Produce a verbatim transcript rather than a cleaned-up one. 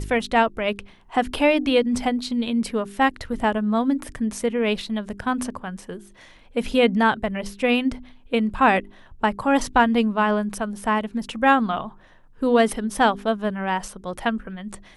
first outbreak, have carried the intention into effect without a moment's consideration of the consequences, if he had not been restrained, in part, by corresponding violence on the side of Mister Brownlow, who was himself of an irascible temperament,